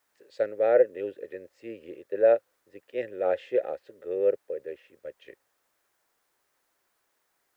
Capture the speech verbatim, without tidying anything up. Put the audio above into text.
Xinhua news agency یہ اطلاع زِ کینٛہہ لاشہِ آسہٕ غٲر پٲدائشی بچہِ۔